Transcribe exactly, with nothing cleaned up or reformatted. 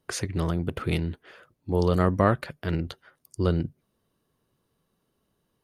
signaling between Moolenaar bark and Lindisfarne.